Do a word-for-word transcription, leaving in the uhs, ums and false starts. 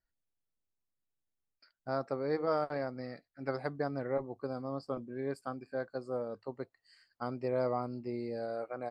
اه طب ايه بقى يعني انت بتحب يعني الراب وكده؟ انا مثلا البلاي ليست عندي فيها كذا توبيك. عندي راب، عندي آه، اغاني